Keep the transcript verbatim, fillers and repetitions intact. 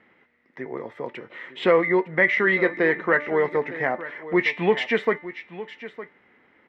the oil filter. So you'll make sure you get the correct oil filter cap, which looks just like which looks just like